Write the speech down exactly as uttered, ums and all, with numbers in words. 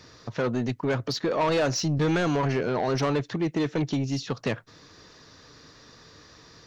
à faire des découvertes. Parce que, oh, regarde, si demain, moi, j'enlève tous les téléphones qui existent sur Terre,